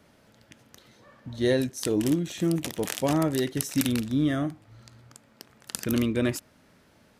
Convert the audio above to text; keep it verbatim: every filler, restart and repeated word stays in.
Gel Solution, papapá, veio aqui a seringuinha, ó. Se eu não me engano é